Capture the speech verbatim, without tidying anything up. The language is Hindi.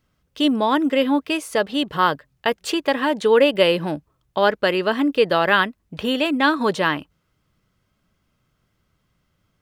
कि मौन गृहों के सभी भाग अच्छी तरह जोड़े गए हों और परिवहन के दौरान ढीले न हो जाएँ।